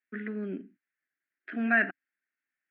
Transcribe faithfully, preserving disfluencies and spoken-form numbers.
물론 정말